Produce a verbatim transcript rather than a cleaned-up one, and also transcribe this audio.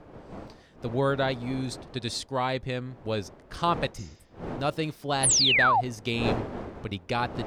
The word I used to describe him was competent. Nothing flashy about his game, but he got the